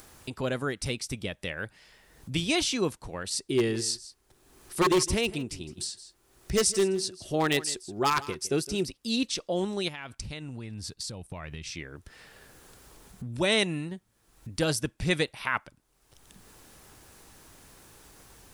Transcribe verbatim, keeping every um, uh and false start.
whatever it takes to get there. The issue, of course, is for these tanking teams, Pistons, Hornets, Rockets, those teams each only have ten wins so far this year. When does the pivot happen?